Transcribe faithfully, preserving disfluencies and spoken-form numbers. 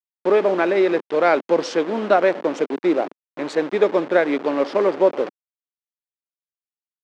prueba una ley electoral por segunda vez consecutiva en sentido contrario y con los solos votos